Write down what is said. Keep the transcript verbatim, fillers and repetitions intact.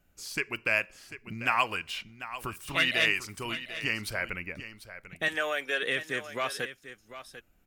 sit with that sit with knowledge, that knowledge for three and, days and until three games days happen again. Games happen again. And knowing that if, if Russ had if, if Russ had